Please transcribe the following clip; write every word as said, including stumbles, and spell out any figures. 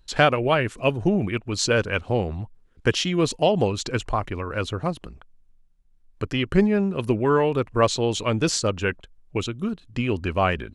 had a wife of whom it was said at home that she was almost as popular as her husband. But the opinion of the world at Brussels on this subject was a good deal divided.